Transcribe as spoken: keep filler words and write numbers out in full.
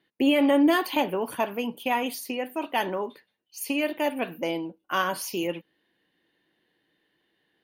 Bu yn ynad heddwch ar feinciau Sir Forgannwg, Sir Gaerfyrddin a Sir